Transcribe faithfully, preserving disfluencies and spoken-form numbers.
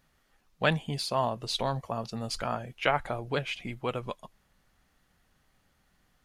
When he saw the storm clouds in the sky, Jaka wished he would have